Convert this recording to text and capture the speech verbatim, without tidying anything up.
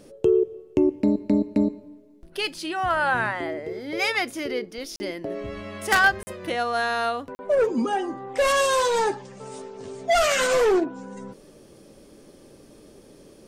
Get your limited edition Tubs pillow. Oh my god! Wow!